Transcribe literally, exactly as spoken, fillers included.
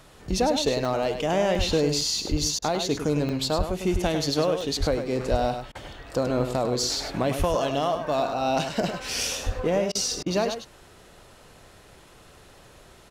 He's actually an alright guy, actually. He's, he's actually cleaned them himself a few times as well, which is quite good. Uh, don't know if that was my fault or not, but uh, yeah, he's, he's actually...